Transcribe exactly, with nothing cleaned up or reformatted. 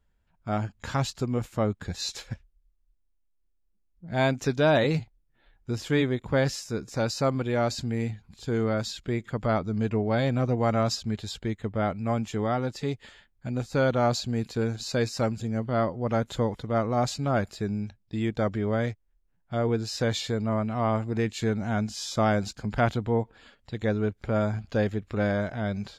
uh, customer focused. And today, the three requests that uh, somebody asked me to uh, speak about the middle way, another one asked me to speak about non-duality, and the third asked me to say something about what I talked about last night in the U W A uh, with a session on Are Religion and Science Compatible, together with uh, David Blair and